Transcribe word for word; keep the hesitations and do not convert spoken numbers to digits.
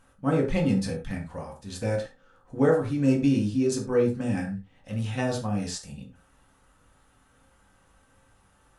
My opinion, said Pencroft, is that, whoever he may be, he is a brave man, and he has my esteem.